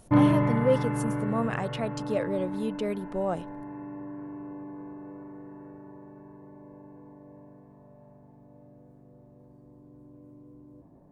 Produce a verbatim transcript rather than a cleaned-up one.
I have been wicked since the moment I tried to get rid of you, dirty boy.